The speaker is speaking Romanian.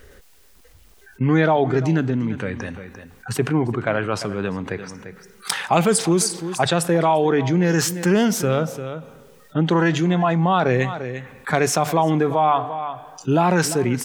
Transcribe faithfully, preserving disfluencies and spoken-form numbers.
Nu era o grădină denumită Eden. Asta e primul lucru pe care aș vrea să-l vedem în text. Altfel spus, aceasta era o regiune restrânsă într-o regiune mai mare, care se afla undeva la răsărit,